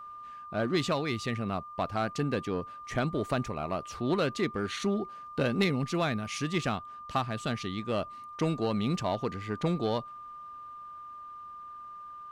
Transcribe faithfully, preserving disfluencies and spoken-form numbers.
呃，芮校尉先生呢，把它真的就全部翻出来了。除了这本书的内容之外呢，实际上它还算是一个中国明朝或者是中国